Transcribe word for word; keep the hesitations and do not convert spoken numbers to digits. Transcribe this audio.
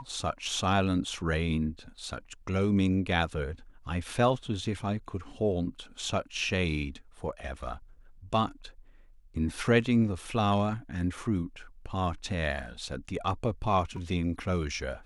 Such silence reigned, such gloaming gathered, I felt as if I could haunt such shade for ever. But, in threading the flower and fruit parterres at the upper part of the enclosure,